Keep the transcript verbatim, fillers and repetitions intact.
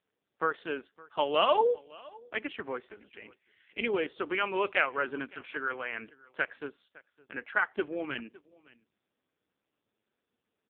versus hello? I guess your voice doesn't change. Anyway, so be on the lookout, residents of Sugar Land, Texas. An attractive woman